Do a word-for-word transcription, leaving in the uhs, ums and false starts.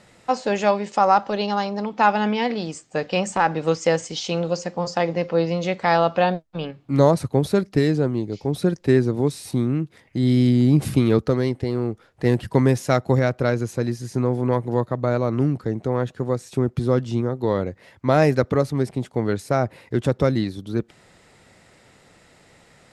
Nossa, eu já ouvi falar, porém ela ainda não estava na minha lista. Quem sabe você assistindo, você consegue depois indicar ela pra mim. Nossa, com certeza, amiga, com certeza, vou sim. E, enfim, eu também tenho, tenho que começar a correr atrás dessa lista, senão eu vou- não vou acabar ela nunca. Então acho que eu vou assistir um episodinho agora. Mas da próxima vez que a gente conversar, eu te atualizo dos